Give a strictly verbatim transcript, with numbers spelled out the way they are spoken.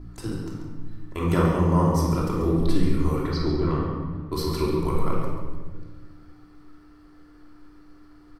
Tid. En gammal man som berättade om otyg i de mörka skogarna och som trodde på det själv.